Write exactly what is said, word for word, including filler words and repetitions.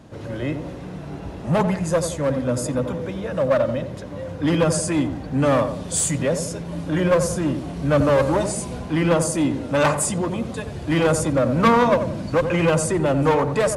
Mobilisation est lancée dans tout le pays, dans Wadamet, est lancée dans le sud-est, est lancée dans le nord-ouest, est lancée dans la Tibonite, est lancée dans le nord, donc est lancée dans le nord-est.